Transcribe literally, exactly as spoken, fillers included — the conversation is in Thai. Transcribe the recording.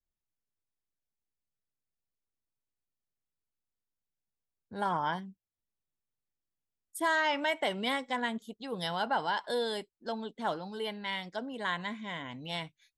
หรอ ใช่ไม่แต่เนี่ยกำลังคิดอยู่ไงว่าแบบว่าเออโรงแถวโรงเรียนนางก็มีร้านอาหารไง